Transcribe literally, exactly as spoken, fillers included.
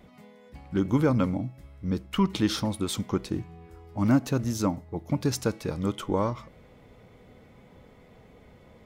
Le gouvernement met toutes les chances de son côté en interdisant aux contestataires notoires